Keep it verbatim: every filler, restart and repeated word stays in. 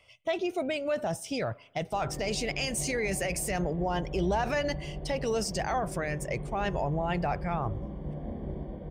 Thank you for being with us here at Fox Nation and Sirius X M one eleven. Take a listen to our friends at crime online dot com.